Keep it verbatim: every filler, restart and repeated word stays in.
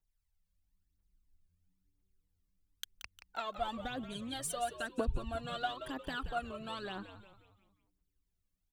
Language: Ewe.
Album Barbie nye sewɔtakpeƒemenɔlawo katã ƒe nunɔla.